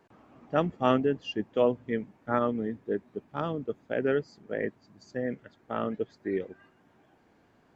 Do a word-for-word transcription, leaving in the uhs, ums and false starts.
Dumbfounded, she told him calmly that the pound of feathers weighed the same as a pound of steel.